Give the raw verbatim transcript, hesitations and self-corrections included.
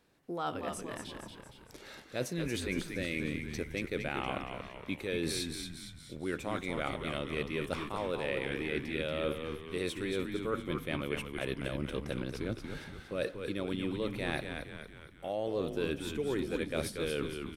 Love Augusta National. That's an interesting thing to think about, because we're talking about, you know, the idea of the holiday, or the idea of the history of the Berkman family, which I didn't know until ten minutes ago. But, you know, when you look at all of the stories that Augusta